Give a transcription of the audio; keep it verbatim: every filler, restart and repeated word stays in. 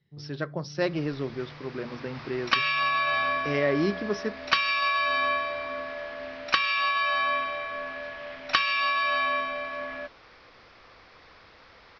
Você já consegue resolver os problemas da empresa. É aí que você...